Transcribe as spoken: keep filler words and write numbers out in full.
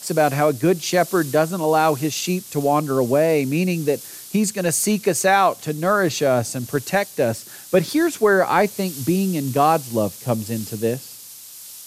about how a good shepherd doesn't allow his sheep to wander away, meaning that he's going to seek us out to nourish us and protect us. But here's where I think being in God's love comes into this.